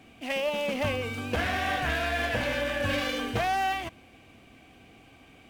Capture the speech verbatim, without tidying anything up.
Hey, hey, hey.